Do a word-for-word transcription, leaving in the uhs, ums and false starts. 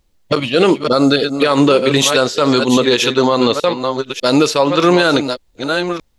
Tabii canım, ben de bir anda bilinçlensem ve bunları yaşadığımı anlasam ben de saldırırım yani.